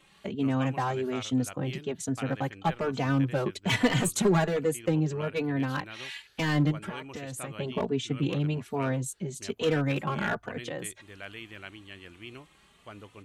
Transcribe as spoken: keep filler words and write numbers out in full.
you know, an evaluation is going to give some sort of like up or down vote as to whether this thing is working or not. And in practice, I think what we should be aiming for is, is to iterate on our approaches.